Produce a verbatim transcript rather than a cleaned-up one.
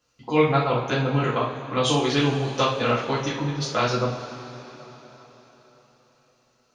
kolm nädalat enne mõrva, kuna soovis elu muuta ja narkootikumidest pääseda.